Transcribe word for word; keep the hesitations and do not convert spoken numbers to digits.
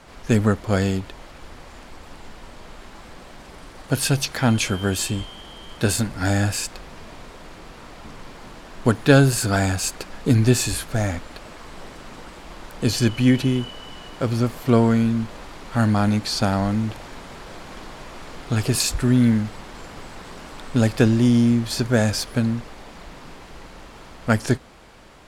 they were played. But such controversy doesn't last. What does last, and this is fact, is the beauty of the flowing harmonic sound, like a stream, like the leaves of aspen, like the